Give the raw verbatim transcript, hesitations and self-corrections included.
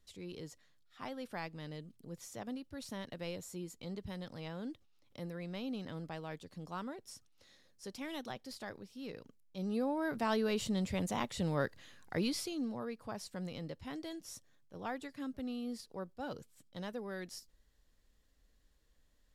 industry is highly fragmented, with seventy percent of A S Cs independently owned and the remaining owned by larger conglomerates. So, Taryn, I'd like to start with you. In your valuation and transaction work, are you seeing more requests from the independents, the larger companies, or both? In other words,